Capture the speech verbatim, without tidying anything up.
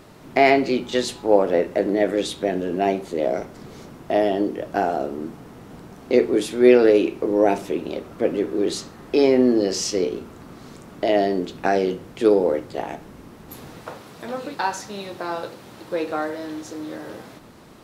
And he just bought it and never spent a night there. And um, it was really roughing it, but it was in the sea. And I adored that. I remember asking you about Grey Gardens and your